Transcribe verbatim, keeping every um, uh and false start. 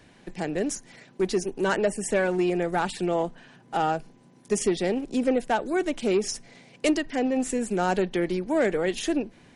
independence, which is not necessarily an irrational uh, decision. Even if that were the case, independence is not a dirty word, or it shouldn't